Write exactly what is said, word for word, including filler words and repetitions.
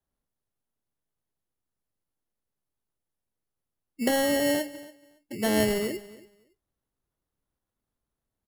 bơ bơ